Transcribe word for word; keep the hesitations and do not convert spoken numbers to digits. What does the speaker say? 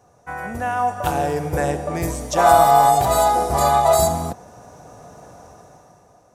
Now I met Miss Jones.